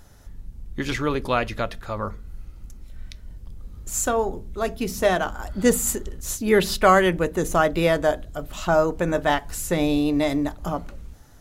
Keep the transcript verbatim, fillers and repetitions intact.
you're just really glad you got to cover. So, like you said, uh, this year started with this idea that of hope and the vaccine and uh,